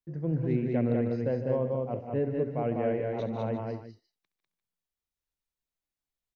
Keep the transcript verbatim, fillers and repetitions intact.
Nid fy nghri gan yr Eisteddfod ar ffurf y bariau ar y maes.